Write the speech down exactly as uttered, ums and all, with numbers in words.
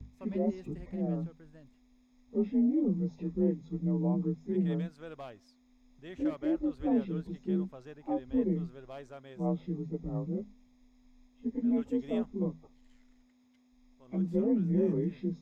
Somente este requerimento, senhor presidente. Requerimentos verbais. Deixo aberto aos vereadores que queiram fazer requerimentos verbais à mesa. Minuto, Tigrinho. Boa noite, senhor presidente.